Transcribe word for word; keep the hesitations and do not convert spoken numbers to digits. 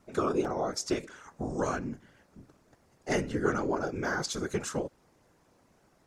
go to the analog stick, run, and you're going to want to master the control.